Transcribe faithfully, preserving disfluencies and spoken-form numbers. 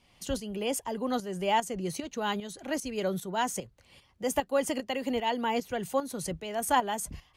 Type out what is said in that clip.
Maestros de inglés, algunos desde hace dieciocho años, recibieron su base. Destacó el secretario general maestro Alfonso Cepeda Salas